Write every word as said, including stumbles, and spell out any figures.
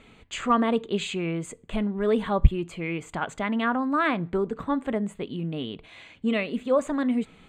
traumatic issues can really help you to start standing out online, build the confidence that you need. You know, if you're someone who's